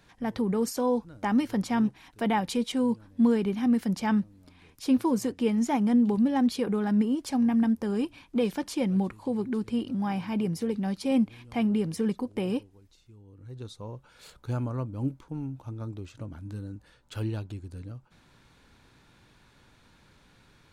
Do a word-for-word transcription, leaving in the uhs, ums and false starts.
là thủ đô Seoul tám mươi phần trăm và đảo Jeju mười đến hai mươi phần trăm. Chính phủ dự kiến giải ngân bốn mươi lăm triệu đô la Mỹ trong năm năm tới để phát triển một khu vực đô thị ngoài hai điểm du lịch nói trên thành điểm du lịch quốc tế.